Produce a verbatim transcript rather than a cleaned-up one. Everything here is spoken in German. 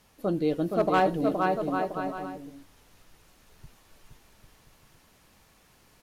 von deren Verbreitung.